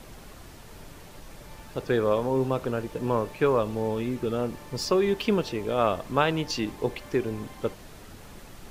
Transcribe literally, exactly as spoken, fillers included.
例えばもう上手くなりたい、まあ今日はもういいかな、そういう気持ちが毎日起きてるんだ